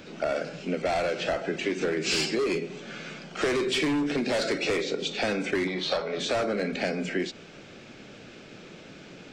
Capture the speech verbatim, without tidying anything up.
uh, Nevada Chapter two thirty-three B, created two contested cases, ten three seventy-seven and ten three